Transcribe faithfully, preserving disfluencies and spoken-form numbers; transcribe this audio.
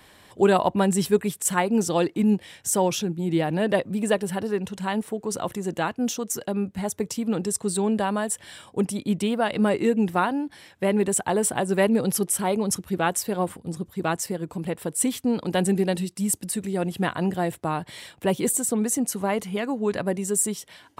oder ob man sich wirklich zeigen soll in Social Media. Ne? Da, wie gesagt, das hatte den totalen Fokus auf diese Datenschutzperspektiven ähm, und Diskussionen damals. Und die Idee war immer, irgendwann werden wir das alles, also werden wir uns so zeigen, unsere Privatsphäre auf unsere Privatsphäre komplett verzichten. Und dann sind wir natürlich diesbezüglich auch nicht mehr angreifbar. Vielleicht ist es so ein bisschen zu weit hergeholt, aber dieses sich